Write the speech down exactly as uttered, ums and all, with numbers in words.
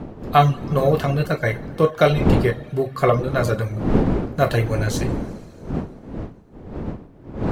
आं न'आव थांनो थाखाय तत्कालनि टिकेट बुक खालामनो नाजादोंमोन, नाथाय मोनासै।